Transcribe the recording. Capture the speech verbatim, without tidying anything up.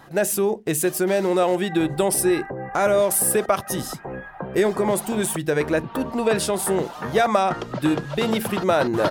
Nassau, et cette semaine on a envie de danser. Alors c'est parti. Et on commence tout de suite avec la toute nouvelle chanson Yama de Benny Friedman.